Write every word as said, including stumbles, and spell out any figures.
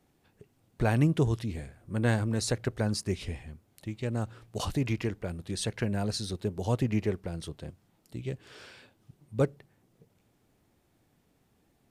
planning तो होती है, मैंने हमने सेक्टर प्लान्स देखे हैं, ठीक है ना, बहुत ही डिटेल प्लान होती है, सेक्टर एनालिसिस होते हैं, बहुत ही डिटेल प्लान्स होते हैं, ठीक है, बट